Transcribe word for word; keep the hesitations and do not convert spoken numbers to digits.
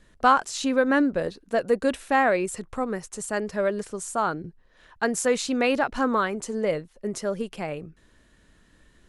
But she remembered that the good fairies had promised to send her a little son, and so she made up her mind to live until he came.